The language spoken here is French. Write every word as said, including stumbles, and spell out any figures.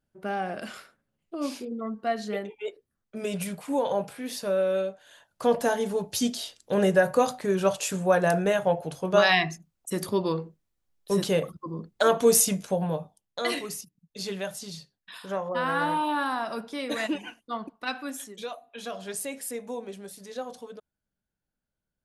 Pas, ok, non, pas gêne. Mais, mais du coup, en plus, euh, quand tu arrives au pic, on est d'accord que genre tu vois la mer en contrebas. Ouais, c'est trop beau. C'est Ok, trop, trop beau. impossible pour moi. Impossible. J'ai le vertige. Genre, euh, Ah, ok, ouais. Non, pas possible. genre, genre, je sais que c'est beau, mais je me suis déjà retrouvée